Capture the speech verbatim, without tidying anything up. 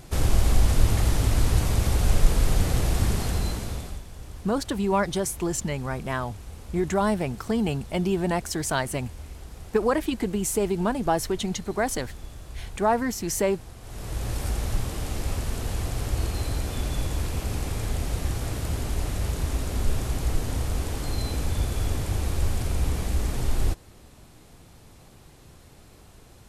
Most of you aren't just listening right now. You're driving, cleaning, and even exercising. But what if you could be saving money by switching to Progressive? Drivers who save